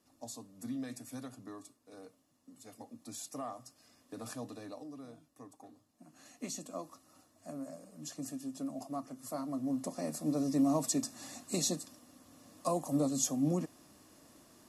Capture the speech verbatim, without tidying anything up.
Als dat drie meter verder gebeurt, uh, zeg maar op de straat, ja, dan gelden de hele andere ja. protocollen. Ja. Is het ook, uh, misschien vindt u het een ongemakkelijke vraag, maar ik moet het toch even, omdat het in mijn hoofd zit. Is het ook omdat het zo moeilijk